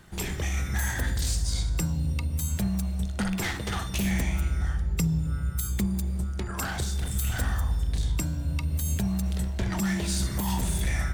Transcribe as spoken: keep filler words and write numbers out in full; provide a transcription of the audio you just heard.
Give me next a tempo gain, the rest afloat, and away some morphine.